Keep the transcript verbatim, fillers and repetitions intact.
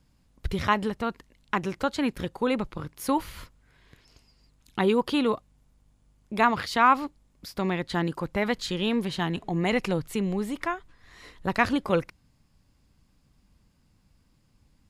פתיחת דלתות, הדלתות שנטרקו לי בפרצוף, היו כאילו, גם עכשיו, זאת אומרת שאני כותבת שירים ושאני עומדת להוציא מוזיקה, לקח לי כל